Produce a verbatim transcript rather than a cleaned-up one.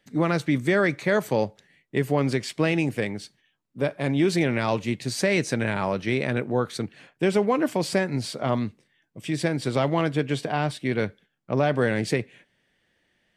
One has to be very careful if one's explaining things that, and using an analogy to say it's an analogy and it works. And there's a wonderful sentence, um, a few sentences I wanted to just ask you to elaborate on. You say,